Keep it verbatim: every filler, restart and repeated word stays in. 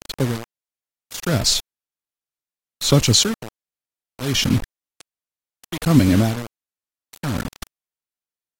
of stress. Such a circulation is becoming a matter of concern.